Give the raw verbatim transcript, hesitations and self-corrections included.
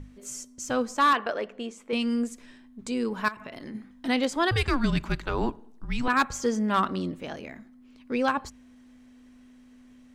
It's so sad, but like these things do happen. And I just want to make a really quick note. Relapse does not mean failure. Relapse